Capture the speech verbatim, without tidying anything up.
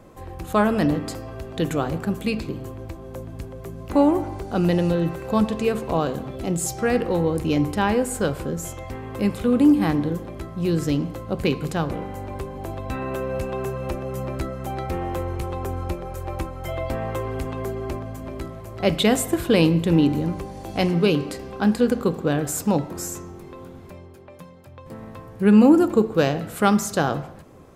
for a minute to dry completely. Pour a minimal quantity of oil and spread over the entire surface, including handle, using a paper towel. Adjust the flame to medium and wait until the cookware smokes. Remove the cookware from stove